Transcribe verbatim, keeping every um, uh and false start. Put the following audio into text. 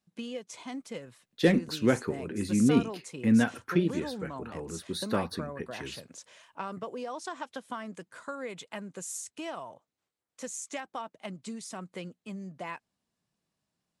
Be attentive. Cenk's record things, is unique in that the previous record moments, holders were starting pitchers. Um, but we also have to find the courage and the skill to step up and do something in that